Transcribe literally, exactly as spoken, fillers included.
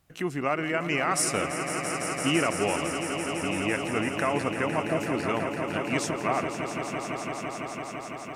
que o Vilar ele ameaça ir à bola. E aquilo ali causa até uma confusão. Isso, claro.